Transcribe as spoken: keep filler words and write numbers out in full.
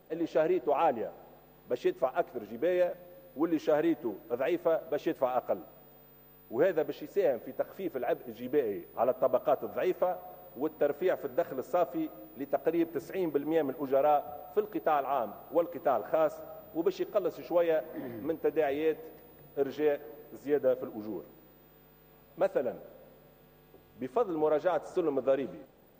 اللي شهريته عالية باش يدفع أكثر جباية، واللي شهريته ضعيفة باش يدفع أقل، وهذا باش يساهم في تخفيف العبء الجبائي على الطبقات الضعيفة والترفيع في الدخل الصافي لتقريب تسعين بالمئة من الأجراء في القطاع العام والقطاع الخاص، وباش يقلص شوية من تداعيات إرجاء زيادة في الأجور. مثلا بفضل مراجعة السلم الضريبي